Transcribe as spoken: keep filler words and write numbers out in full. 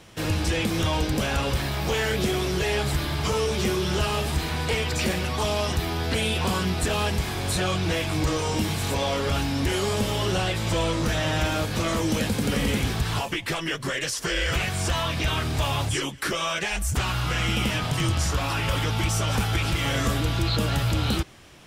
Know well where you live, who you love, it can all be undone. Don't make room for a new life forever with me. I'll become your greatest fear. It's all your fault. You couldn't stop me if you tried. Oh, you'll be so happy here.